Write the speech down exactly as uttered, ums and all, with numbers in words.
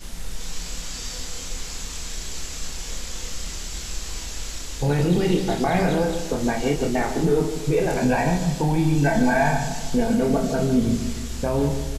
Hôm nay lúc ấy thì thoải mái mà thôi, tuần này tuần nào cũng được, miễn là bạn rảnh, tôi rảnh mà, giờ đâu bận tâm gì đâu.